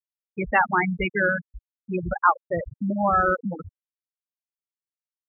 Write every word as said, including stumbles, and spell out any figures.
get that line bigger, be able to outfit more, more